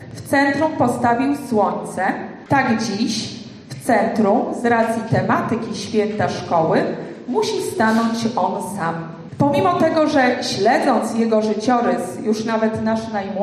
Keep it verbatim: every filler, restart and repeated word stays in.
W centrum postawił słońce. Tak dziś w centrum, z racji tematyki święta szkoły, musi stanąć on sam. Pomimo tego, że śledząc jego życiorys, już nawet nasz najmłodszy